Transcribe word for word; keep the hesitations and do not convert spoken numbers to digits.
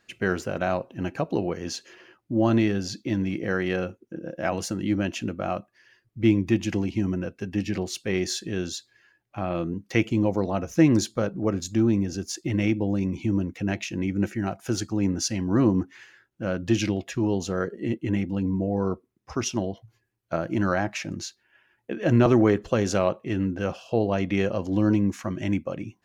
bears that out in a couple of ways. One is in the area, Allison, that you mentioned about being digitally human, that the digital space is um, taking over a lot of things, but what it's doing is it's enabling human connection. Even if you're not physically in the same room, uh, digital tools are I- enabling more personal uh, interactions. Another way it plays out in the whole idea of learning from anybody.